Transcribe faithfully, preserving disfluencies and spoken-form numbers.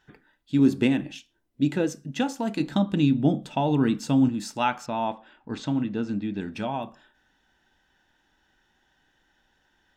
he was banished. Because just like a company won't tolerate someone who slacks off or someone who doesn't do their job,